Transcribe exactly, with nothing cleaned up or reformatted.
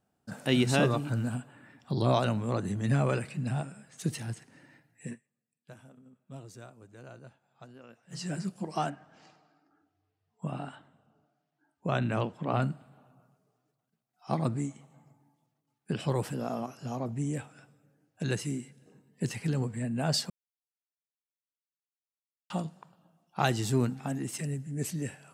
أي هذه أنها الله أعلم بمراده منها، ولكنها افتتحت لها مغزى ودلالة على إعجاز القرآن، و وأنه القرآن عربي بالحروف العربية التي يتكلم بها الناس، خلق عاجزون عن الاتيان بمثله